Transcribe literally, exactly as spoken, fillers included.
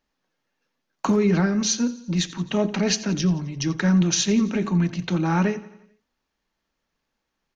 Coi Rams disputò tre stagioni, giocando sempre come titolare.